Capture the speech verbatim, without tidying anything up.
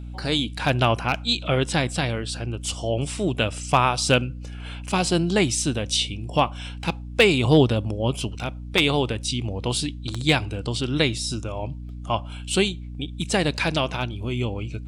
可以看到它一而再再而三的重复的发生发生类似的情况，它背后的模组，它背后的基模都是一样的，都是类似的哦。好，所以你一再的看到它，你会有一个